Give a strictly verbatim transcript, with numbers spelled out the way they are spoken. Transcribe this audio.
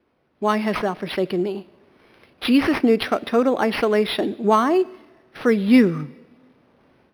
Why hast thou forsaken me? Jesus knew tr- total isolation. Why? For you.